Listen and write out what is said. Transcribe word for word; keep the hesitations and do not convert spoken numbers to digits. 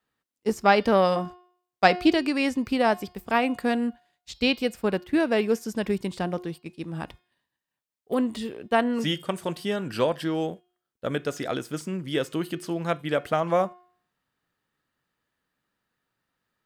ist weiter bei Peter gewesen. Peter hat sich befreien können, steht jetzt vor der Tür, weil Justus natürlich den Standort durchgegeben hat. Und dann... Sie konfrontieren Giorgio damit, dass sie alles wissen, wie er es durchgezogen hat, wie der Plan war.